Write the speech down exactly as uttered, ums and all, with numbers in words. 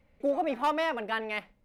กูก็มีพ่อแม่เหมือนกันไง